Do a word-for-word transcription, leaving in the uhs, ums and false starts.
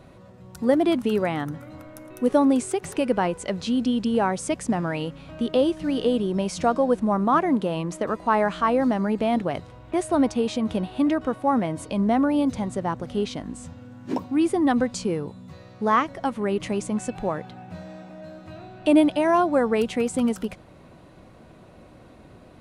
Limited V RAM. With only six gigabytes of G D D R six memory, the A three eighty may struggle with more modern games that require higher memory bandwidth. This limitation can hinder performance in memory-intensive applications. Reason number two. Lack of ray tracing support. In an era where ray tracing is becoming